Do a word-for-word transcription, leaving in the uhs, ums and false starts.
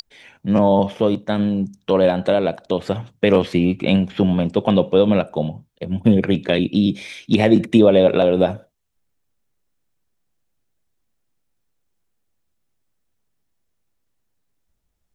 No soy tan tolerante a la lactosa, pero sí en su momento cuando puedo me la como. Es muy rica y, y, y es adictiva, la, la verdad.